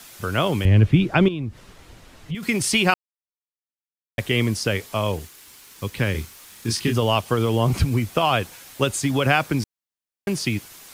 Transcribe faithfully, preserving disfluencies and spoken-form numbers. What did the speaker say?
For no, man. If he, I mean, you can see how that game and say, oh, okay, this kid's a lot further along than we thought. Let's see what happens.